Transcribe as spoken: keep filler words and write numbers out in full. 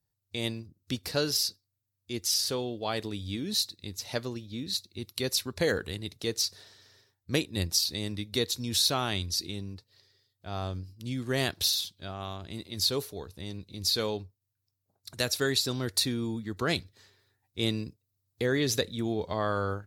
And because it's so widely used, it's heavily used, it gets repaired and it gets maintenance and it gets new signs and um, new ramps uh, and, and so forth. And, and so that's very similar to your brain. In areas that you are